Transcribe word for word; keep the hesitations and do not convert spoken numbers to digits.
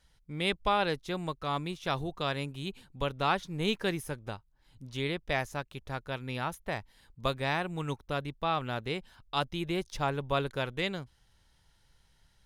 में भारत च मकामी शाहूकारें गी बर्दाश्त नेईं करी सकदा जेह्ड़े पैसा कट्ठा करने आस्तै बगैर मनुक्खता दी भावना दे अति दे छल-बल करदे न।